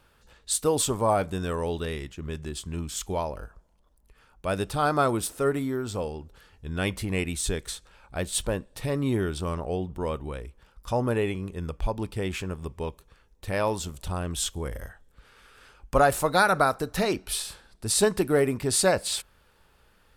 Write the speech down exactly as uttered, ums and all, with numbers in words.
still survived in their old age amid this new squalor. By the time I was thirty years old, in nineteen eighty-six, I'd spent ten years on Old Broadway, culminating in the publication of the book Tales of Times Square. But I forgot about the tapes, disintegrating cassettes.